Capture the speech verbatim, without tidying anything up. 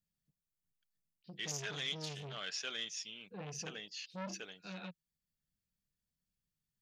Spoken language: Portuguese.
Então, Excelente. Não, excelente, sim. É, então, excelente, que, excelente. A,